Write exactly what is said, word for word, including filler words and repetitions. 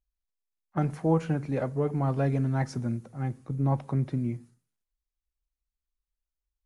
Unfortunately, I broke my leg in an accident and I could not continue.